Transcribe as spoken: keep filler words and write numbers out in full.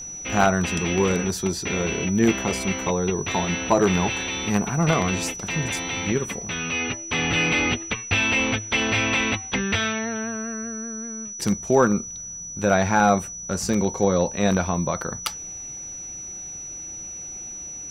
patterns of the wood. This was a new custom color that we're calling Buttermilk, and I don't know, I just I think it's beautiful. It's important that I have a single coil and a humbucker.